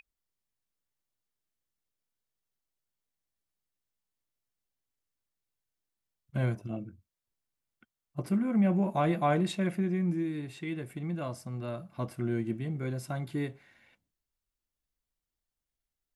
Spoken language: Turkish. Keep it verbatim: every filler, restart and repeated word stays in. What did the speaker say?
Evet abi. Hatırlıyorum ya, bu Ay- Aile Şerefi dediğin di- şeyi de, filmi de aslında hatırlıyor gibiyim. Böyle sanki